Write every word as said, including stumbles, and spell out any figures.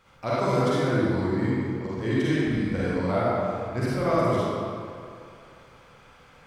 Ako začínali vojny od há jé vé Taylora, nesprevádza